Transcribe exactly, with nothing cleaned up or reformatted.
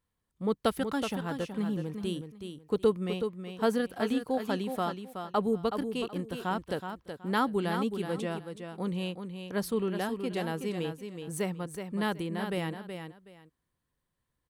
متفقہ شہادت نہیں ملتی کتب میں حضرت علی کو خلیفہ ابو بکر کے انتخاب تک نہ بلانے کی وجہ انہیں رسول اللہ کے جنازے میں زحمت نہ دینا بیان